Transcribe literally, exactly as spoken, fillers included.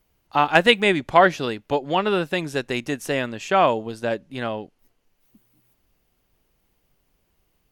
Uh, I think maybe partially, but one of the things that they did say on the show was that, you know,